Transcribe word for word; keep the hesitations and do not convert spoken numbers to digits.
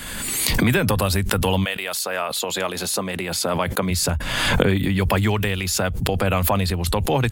Miten tota sitten tuolla mediassa ja sosiaalisessa mediassa ja vaikka missä, jopa Jodelissa ja Popedan fanisivustolla pohdit